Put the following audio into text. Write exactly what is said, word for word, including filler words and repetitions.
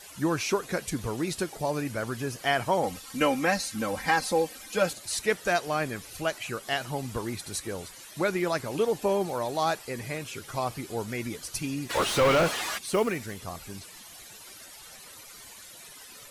your shortcut to barista-quality beverages at home. No mess, no hassle. Just skip that line and flex your at-home barista skills. Whether you like a little foam or a lot, enhance your coffee, or maybe it's tea or soda. So many drink options.